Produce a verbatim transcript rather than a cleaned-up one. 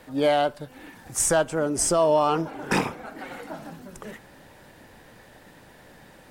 yet, et cetera, and so on.